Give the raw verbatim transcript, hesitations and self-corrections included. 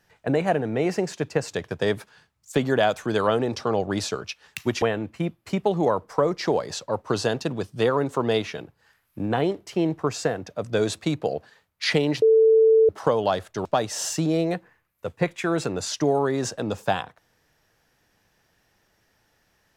And they had an amazing statistic that they've figured out through their own internal research, which when pe- people who are pro-choice are presented with their information, nineteen percent of those people change pro-life by seeing the pictures and the stories and the facts.